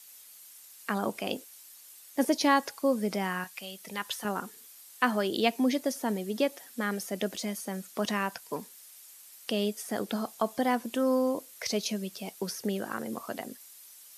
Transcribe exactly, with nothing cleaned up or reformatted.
Ale OK. Na začátku videa Kate napsala: Ahoj, jak můžete sami vidět, mám se dobře, jsem v pořádku. Kate se u toho opravdu křečovitě usmívá mimochodem.